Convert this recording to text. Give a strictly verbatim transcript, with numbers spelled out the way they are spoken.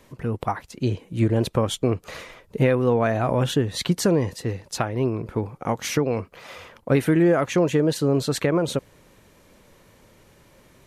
blev bragt i Jyllandsposten. Herudover er også skitserne til tegningen på auktion. Og ifølge auktionshjemmesiden, så skal man så